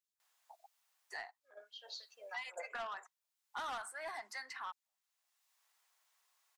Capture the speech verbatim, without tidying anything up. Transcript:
对，嗯，确实挺难的。所以这个我，嗯，所以很正常。